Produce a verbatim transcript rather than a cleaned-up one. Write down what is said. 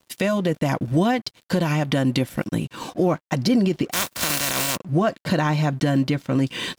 failed at that, what could I have done differently? Or I didn't get the outcome that I want. What could I have done differently?